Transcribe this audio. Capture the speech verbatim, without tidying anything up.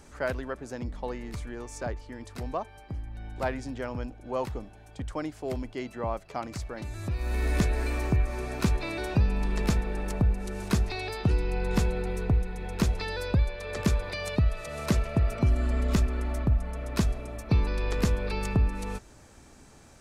Proudly representing Colliers Real Estate here in Toowoomba. Ladies and gentlemen, welcome to twenty-four McGee Drive, Carney Spring.